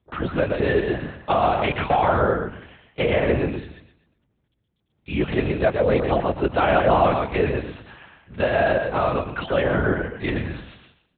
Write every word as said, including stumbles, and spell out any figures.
presented uh, a car, and you can definitely tell that the dialogue is that um, Claire is